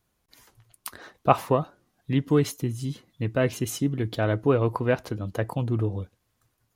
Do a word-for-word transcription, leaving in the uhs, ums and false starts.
Parfois, l'hypoesthésie n'est pas accessible car la peau est recouverte d'un tacon douloureux.